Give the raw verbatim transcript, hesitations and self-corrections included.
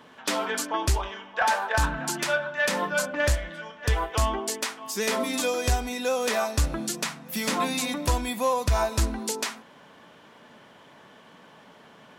Say me loyal, me loyal. Feel the heat for me vocal.